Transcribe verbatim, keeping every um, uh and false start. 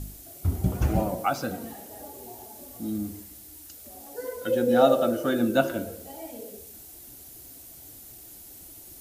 واو عسل. امم عجبني هذا قبل شوي المدخن.